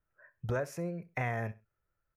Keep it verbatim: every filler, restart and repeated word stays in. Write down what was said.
blessing and